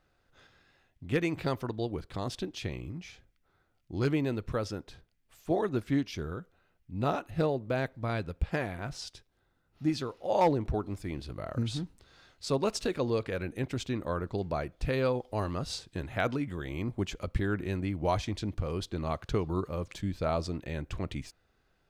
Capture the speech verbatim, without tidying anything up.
Getting comfortable with constant change, living in the present for the future, not held back by the past. These are all important themes of ours. Mm-hmm. So let's take a look at an interesting article by Teo Armas and Hadley Green, which appeared in the Washington Post in October of two thousand twenty.